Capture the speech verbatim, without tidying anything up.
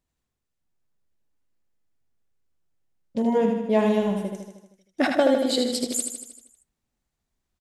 Ouais, y a rien en fait. À part des fiches de chips.